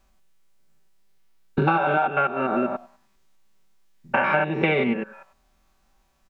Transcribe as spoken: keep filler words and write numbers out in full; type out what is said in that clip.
لا لا لا لا لا، حد تاني ده.